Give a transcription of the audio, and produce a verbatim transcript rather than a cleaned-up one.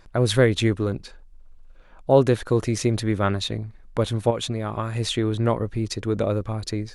I was very jubilant. All difficulties seemed to be vanishing, but unfortunately our history was not repeated with the other parties.